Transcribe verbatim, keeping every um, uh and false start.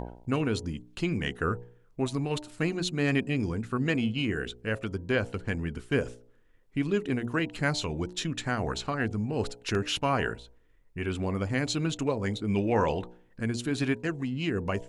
known as the Kingmaker, was the most famous man in England for many years after the death of Henry the Fifth. He lived in a great castle with two towers higher than most church spires. It is one of the handsomest dwellings in the world and is visited every year by